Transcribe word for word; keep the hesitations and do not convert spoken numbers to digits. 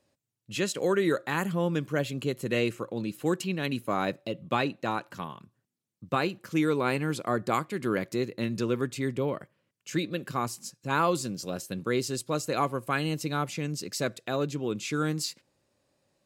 Just order your at-home impression kit today for only fourteen ninety-five at Byte dot com. Byte clear liners are doctor-directed and delivered to your door. Treatment costs thousands less than braces, plus they offer financing options, accept eligible insurance.